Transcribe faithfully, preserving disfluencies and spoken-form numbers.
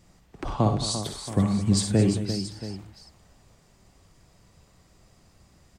passed from his face.